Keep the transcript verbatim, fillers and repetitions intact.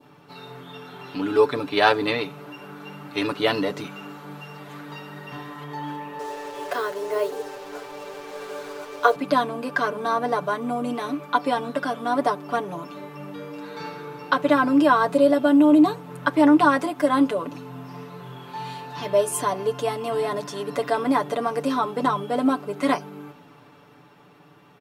මුළු ලෝකෙම කියාවි නෙවෙයි. එහෙම කියන්නේ නැති. කාවිංගයි අපිට අනුන්ගේ කරුණාව ලබන්න ඕනි නම් අපි අනුන්ට කරුණාව දක්වන්න ඕනි. අපිට අනුන්ගේ ආදරය ලබන්න ඕනි නම් අපි අනුන්ට ආදරය කරන්න ඕනි. හැබැයි සල්ලි කියන්නේ ඔය යන ජීවිත ගමනේ අතරමඟදී හම්බෙන අම්බලමක් විතරයි.